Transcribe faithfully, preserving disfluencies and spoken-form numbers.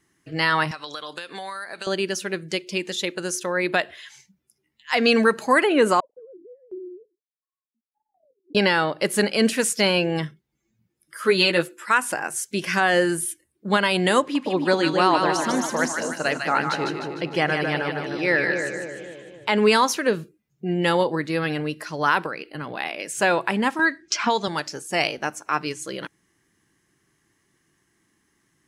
Now I have a little bit more ability to sort of dictate the shape of the story. But I mean, reporting is all, you know, it's an interesting creative process because when I know people really well, there's some sources that I've gone to again and again over the years. And we all sort of know what we're doing and we collaborate in a way. So I never tell them what to say. That's obviously an